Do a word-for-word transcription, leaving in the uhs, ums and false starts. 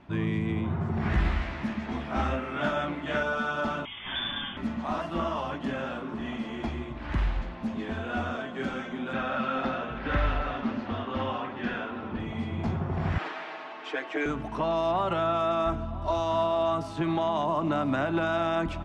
Muharrem gel, aza geldi, yere göklerden sada geldi. Çekip kara asimana melek